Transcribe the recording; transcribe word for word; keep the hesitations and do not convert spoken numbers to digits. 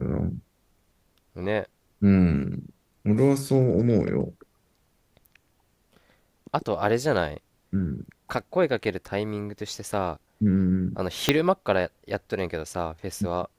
な。ね。うん。俺はそう思うよ。あとあれじゃない？うん。かっこいいかけるタイミングとしてさ、うん。あの昼間っからやっとるんやけどさ、フェスは